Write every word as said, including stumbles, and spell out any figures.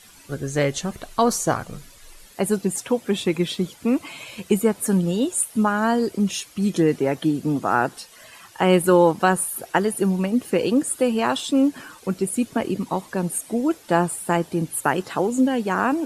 oder Gesellschaft aussagen? Also dystopische Geschichten ist ja zunächst mal ein Spiegel der Gegenwart. Also was alles im Moment für Ängste herrschen, und das sieht man eben auch ganz gut, dass seit den zweitausender Jahren